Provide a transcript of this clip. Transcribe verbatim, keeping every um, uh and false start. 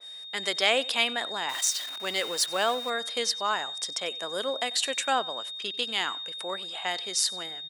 And the day came at last when it was well worth his while to take the little extra trouble of peeping out before he had his swim.